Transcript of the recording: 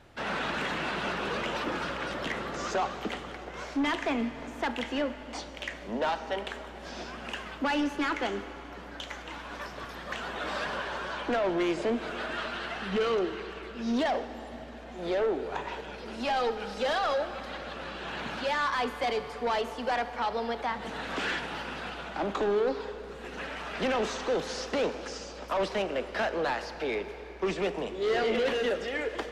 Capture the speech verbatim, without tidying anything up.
What's up? Nothing. What's up with you? Nothing. Why are you snapping? No reason. Yo. Yo. Yo. Yo, yo. Yeah, I said it twice. You got a problem with that? I'm cool. You know, school stinks. I was thinking of cutting last period. Who's with me? Yeah, I'm with you.